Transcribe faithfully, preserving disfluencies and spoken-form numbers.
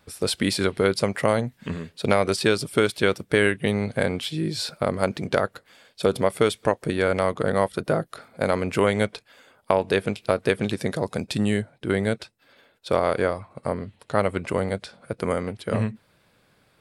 the species of birds I'm trying. Mm-hmm. So now this year is the first year of the peregrine, and she's um, hunting duck. So it's my first proper year now going after duck, and I'm enjoying it. I'll definitely, I definitely think I'll continue doing it. So uh, yeah, I'm kind of enjoying it at the moment. Yeah. Mm-hmm.